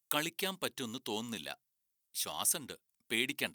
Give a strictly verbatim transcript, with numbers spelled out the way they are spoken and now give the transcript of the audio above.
കളിക്കാൻ പറ്റുംന്ന് തോന്നുന്നില്ല. ശ്വാസണ്ട്, പേടിക്കണ്ട.